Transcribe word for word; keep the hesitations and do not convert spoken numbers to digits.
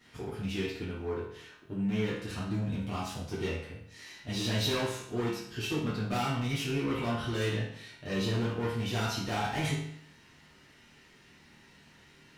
georganiseerd kunnen worden om meer te gaan doen in plaats van te denken. En ze zijn zelf ooit gestopt met hun baan, nog niet zo heel erg lang geleden. Uh, ze hebben een organisatie daar eigenlijk